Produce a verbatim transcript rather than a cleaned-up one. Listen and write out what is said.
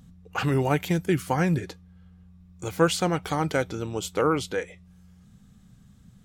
I mean, why can't they find it? The first time I contacted them was Thursday.